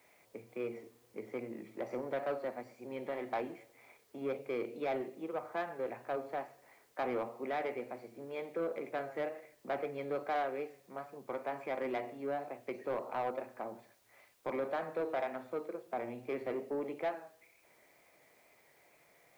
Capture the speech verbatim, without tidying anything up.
este, es, es el, la segunda causa de fallecimiento en el país, y, este, y al ir bajando las causas cardiovasculares de fallecimiento, el cáncer va teniendo cada vez más importancia relativa respecto a otras causas. Por lo tanto, para nosotros, para el Ministerio de Salud Pública,